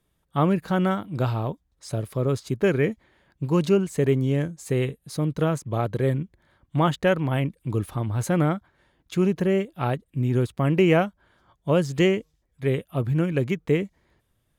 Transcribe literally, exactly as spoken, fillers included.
ᱟᱢᱤᱨ ᱠᱷᱟᱱᱼᱟᱜ ᱜᱟᱦᱟᱣ ᱥᱚᱨᱯᱷᱨᱳᱥ ᱪᱤᱛᱟᱹᱨ ᱨᱮ ᱜᱚᱡᱚᱞ ᱥᱮᱨᱮᱧᱤᱭᱟᱹ ᱥᱮ ᱥᱚᱱᱛᱨᱟᱥᱵᱟᱫ ᱨᱮᱱ ᱢᱟᱥᱴᱟᱨᱢᱟᱭᱤᱱᱰ ᱜᱩᱞᱯᱷᱟᱢ ᱦᱟᱥᱟᱱᱟᱜ ᱪᱩᱨᱤᱛ ᱨᱮ ᱟᱡ ᱱᱤᱨᱚᱡ ᱯᱟᱱᱰᱮᱭᱟᱜ ᱳᱭᱮᱹᱥᱰᱮ ᱨᱮ ᱚᱵᱷᱤᱱᱚᱭ ᱞᱟᱹᱜᱤᱫ ᱛᱮ